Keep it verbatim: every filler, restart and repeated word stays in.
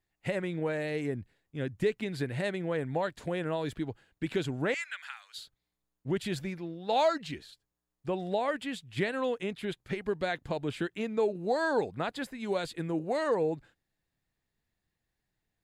Hemingway and, you know, Dickens and Hemingway and Mark Twain and all these people, because Random House, which is the largest, the largest general interest paperback publisher in the world, not just the U S, in the world,